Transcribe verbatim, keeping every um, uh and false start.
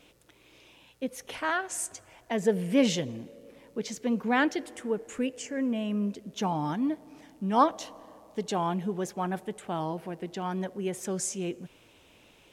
It's cast as a vision, which has been granted to a preacher named John, not the John who was one of the twelve or the John that we associate with.